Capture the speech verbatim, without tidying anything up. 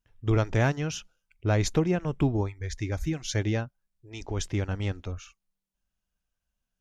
Durante años, la historia no tuvo investigación seria ni cuestionamientos.